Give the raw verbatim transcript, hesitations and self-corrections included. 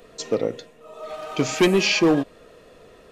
Spirit to finish your